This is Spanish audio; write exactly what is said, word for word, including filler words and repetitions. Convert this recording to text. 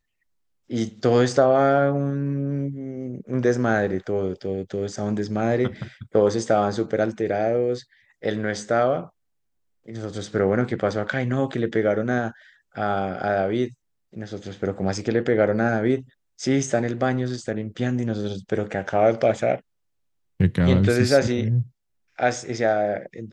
Y todo estaba un, un desmadre, todo, todo, todo estaba un desmadre, todos estaban súper alterados, él no estaba, y nosotros, pero bueno, ¿qué pasó acá? Y no, que le pegaron a, a, a David, y nosotros, pero ¿cómo así que le pegaron a David? Sí, está en el baño, se está limpiando, y nosotros, pero ¿qué acaba de pasar? Que Y acaba, sí, entonces sí. así, así, o sea,